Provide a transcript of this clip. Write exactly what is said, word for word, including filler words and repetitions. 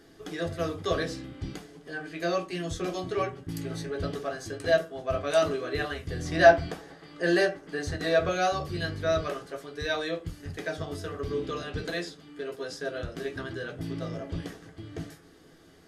y dos traductores. El amplificador tiene un solo control que nos sirve tanto para encender como para apagarlo y variar la intensidad. El L E D de encendido y apagado y la entrada para nuestra fuente de audio. En este caso vamos a usar un reproductor de eme pe tres, pero puede ser directamente de la computadora, por ejemplo.